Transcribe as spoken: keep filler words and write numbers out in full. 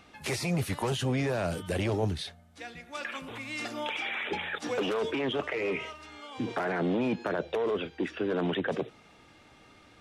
¿Qué significó en su vida Darío Gómez? Yo pienso que para mí, para todos los artistas de la música